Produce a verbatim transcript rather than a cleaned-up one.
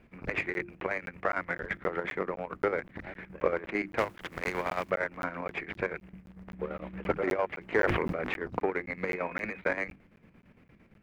Michigan playing in primaries because I sure don't want to do it. But if he talks to me, well, I'll bear in mind what you said. Well, but be awfully careful about your quoting me on anything.